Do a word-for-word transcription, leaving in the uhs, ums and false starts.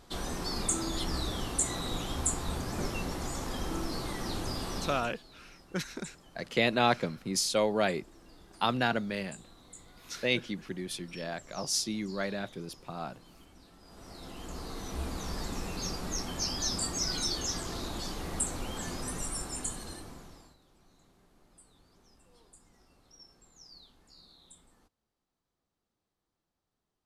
Ty. I can't knock him. He's so right. I'm not a man. Thank you, Producer Jack. I'll see you right after this pod.